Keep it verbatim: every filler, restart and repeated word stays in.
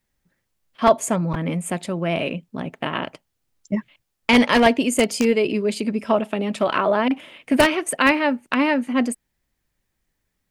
help someone in such a way like that. Yeah. And I like that you said too, that you wish you could be called a financial ally. Cause I have, I have, I have had to